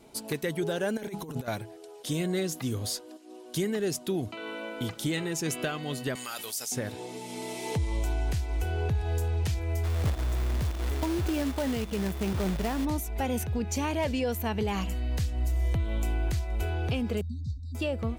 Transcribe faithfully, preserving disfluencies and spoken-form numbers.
que te ayudarán a recordar quién es Dios, quién eres tú y quiénes estamos llamados a ser. Un tiempo en el que nos encontramos para escuchar a Dios hablar. Entre Diego